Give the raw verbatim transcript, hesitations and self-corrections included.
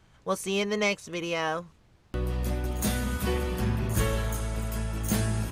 We'll see you in the next video.